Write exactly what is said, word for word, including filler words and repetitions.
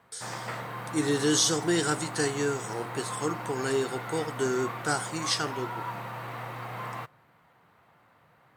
Il est désormais ravitailleur en pétrole pour l'aéroport de Paris-Charles de Gaulle.